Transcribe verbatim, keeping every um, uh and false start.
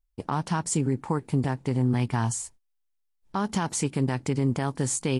Autopsy report conducted in Lagos. Autopsy conducted in Delta State